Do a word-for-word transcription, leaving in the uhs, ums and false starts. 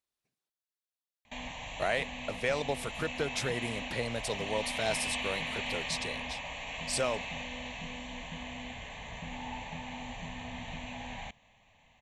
right? Available for crypto trading and payments on the world's fastest growing crypto exchange. So